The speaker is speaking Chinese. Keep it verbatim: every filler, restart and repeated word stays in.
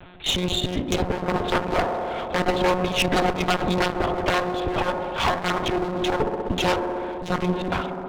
其实也不那么重要。或者说你去别的地方一样找不到的时候，好，那就就就就名字吧。